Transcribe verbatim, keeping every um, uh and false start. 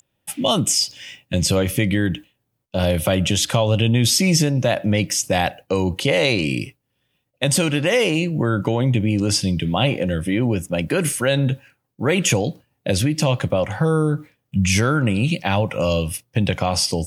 months. And so I figured uh, if I just call it a new season, that makes that okay. And so today we're going to be listening to my interview with my good friend Rachel as we talk about her journey out of Pentecostal